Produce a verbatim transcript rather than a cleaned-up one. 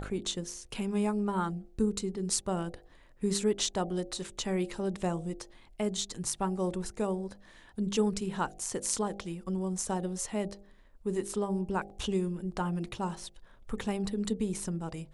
creatures came a young man, booted and spurred, whose rich doublet of cherry-coloured velvet, edged and spangled with gold, and jaunty hat set slightly on one side of his head, with its long black plume and diamond clasp, proclaimed him to be somebody,